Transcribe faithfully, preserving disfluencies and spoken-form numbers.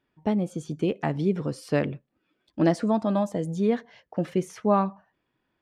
Pas nécessité à vivre seul. On a souvent tendance à se dire qu'on fait soit